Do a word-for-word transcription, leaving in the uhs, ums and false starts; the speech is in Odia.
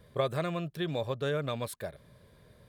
ପ୍ରଧାନମନ୍ତ୍ରୀ ମହୋଦୟ ନମସ୍କାର ।